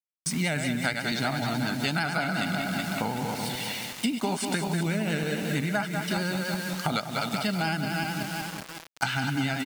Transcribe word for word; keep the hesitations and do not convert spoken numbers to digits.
این از این تکلیج هم مهمه به نظر نمیاد. خب این گفتگوه یعنی وقتی که حالا وقتی که من اهمیت